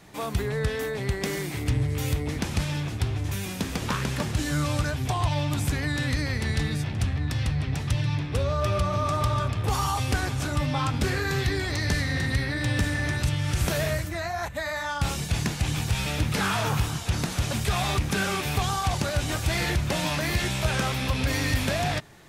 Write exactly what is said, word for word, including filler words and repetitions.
For me, like a beautiful disease, oh, brought me to my knees, singing, go, go too far when your people leave them for me.